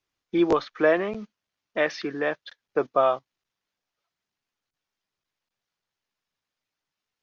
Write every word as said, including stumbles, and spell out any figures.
He was planning as he left the bar.